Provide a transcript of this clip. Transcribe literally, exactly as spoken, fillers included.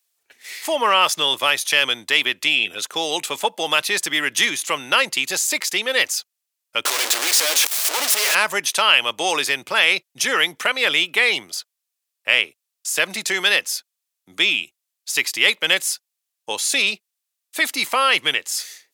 Former Arsenal Vice-Chairman David Dein has called for football matches to be reduced from ninety to sixty minutes. According to research, what is the average time a ball is in play during Premier League games? A. seventy-two minutes. B. sixty-eight minutes. Or C. fifty-five minutes.